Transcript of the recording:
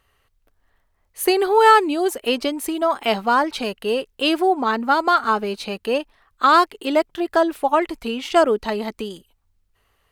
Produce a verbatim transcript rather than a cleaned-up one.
Xinhua news એજન્સીનો અહેવાલ છે કે એવું માનવામાં આવે છે કે આગ ઇલેક્ટ્રિકલ ફોલ્ટથી શરૂ થઈ હતી.